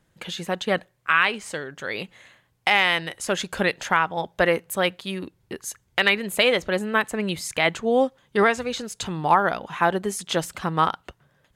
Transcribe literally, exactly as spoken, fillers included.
because she said she had eye surgery and so she couldn't travel. But it's like you, it's, and I didn't say this, but isn't that something you schedule? Your reservation's tomorrow. How did this just come up?